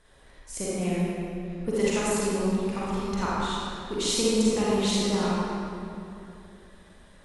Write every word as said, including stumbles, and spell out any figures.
said Mary, with the trusty, warmly comforting touch which seemed to banish the doubt.